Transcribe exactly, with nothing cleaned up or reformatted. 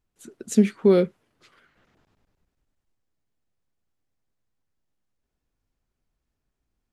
Z- Ziemlich cool.